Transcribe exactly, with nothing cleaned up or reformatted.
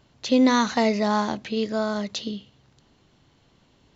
Tina Kheza Pigati